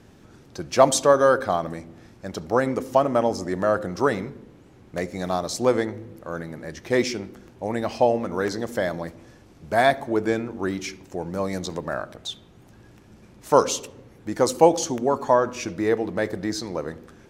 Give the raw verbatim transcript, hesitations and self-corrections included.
to jumpstart our economy and to bring the fundamentals of the American dream, making an honest living, earning an education, owning a home and raising a family, back within reach for millions of Americans. First, because folks who work hard should be able to make a decent living,